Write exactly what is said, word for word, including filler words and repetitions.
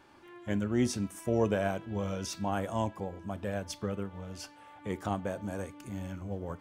And the reason for that was my uncle, my dad's brother, was a combat medic in World War